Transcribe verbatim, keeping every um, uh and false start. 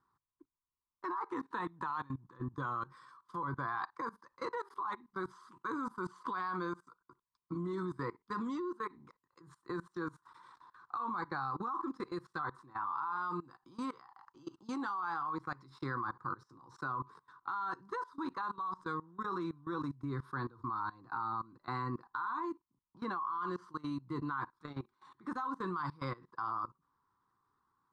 And I can thank Don and Doug for that, because it is like this, this is the Slamist music. The music is, is just, oh my God. Welcome to It Starts Now. Um, yeah, you know, I always like to share my personal. So uh, this week I lost a really, really dear friend of mine. Um, and I, you know, honestly did not think, because I was in my head, uh,